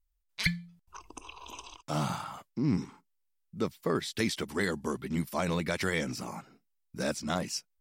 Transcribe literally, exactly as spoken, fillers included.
Ah, mmm. The first taste of rare bourbon you finally got your hands on. That's nice.